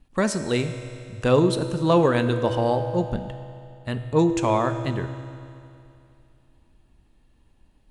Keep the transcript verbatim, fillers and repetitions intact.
Presently, those at the lower end of the hall opened, and O Tar entered.